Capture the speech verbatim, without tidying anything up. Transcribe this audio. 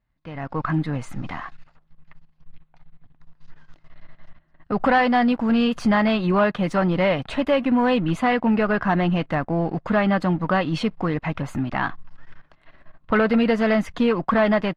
때라고 강조했습니다. 우크라이나 군이 지난해 이월 개전 이래 최대 규모의 미사일 공격을 감행했다고 우크라이나 정부가 이십구일 밝혔습니다. 볼로디미르 젤렌스키 우크라이나 대통령이